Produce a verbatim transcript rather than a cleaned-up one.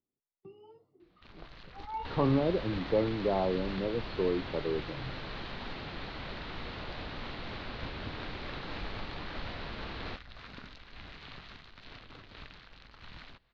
Conrad and Berengaria never saw each other again.